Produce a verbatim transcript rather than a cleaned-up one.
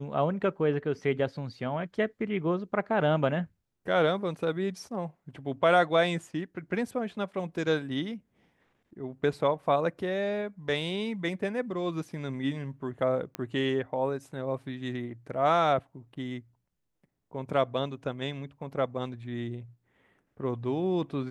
A única coisa que eu sei de Assunção é que é perigoso pra caramba, né? Caramba, eu não sabia disso não. Tipo, o Paraguai em si, pri- principalmente na fronteira ali, o pessoal fala que é bem, bem tenebroso, assim, no mínimo, por ca- porque rola esse negócio de tráfico, que contrabando também, muito contrabando de produtos